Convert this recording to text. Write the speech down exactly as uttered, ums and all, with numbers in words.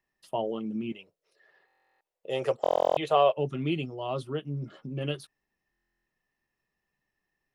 following the meeting. In compliance with Utah open meeting laws, written minutes